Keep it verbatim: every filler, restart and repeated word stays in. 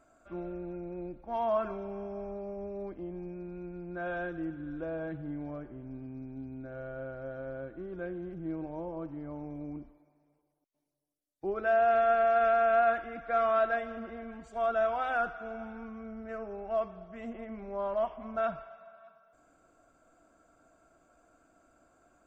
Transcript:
قالوا إنا لله وإنا إليه راجعون أولئك عليهم صلوات من ربهم ورحمة